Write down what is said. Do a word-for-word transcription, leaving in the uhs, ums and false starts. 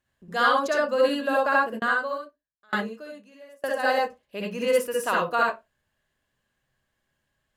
गांवच्या गरीब लोकांक नागोवन आनिकय गिरेस्त जाल्यात हे गिरेस्त सावकार.